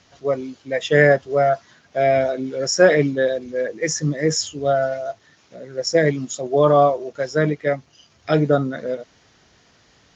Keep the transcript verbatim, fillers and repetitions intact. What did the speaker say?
والفلاشات والرسائل الاس ام اس والرسائل المصوره، وكذلك ايضا